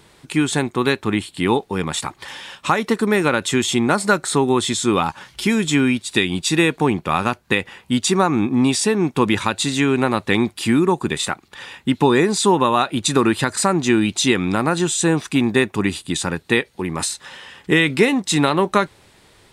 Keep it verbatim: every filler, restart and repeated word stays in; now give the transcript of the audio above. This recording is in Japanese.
きゅうセントで取引を終えました。ハイテク銘柄中心ナスダック総合指数は きゅうじゅういってんいちゼロ ポイント上がって いちまんにせんはちじゅうななてんきゅうろく でした。一方円相場はいちドルひゃくさんじゅういちえんななじゅっせん付近で取引されております。えー、現地なのか